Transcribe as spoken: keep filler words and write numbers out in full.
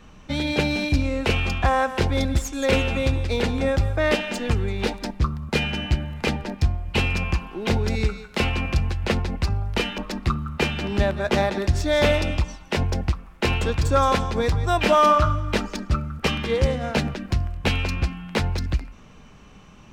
Years I've been slaving in your factory. Ooh, never had a chance to talk with the boss. Yeah.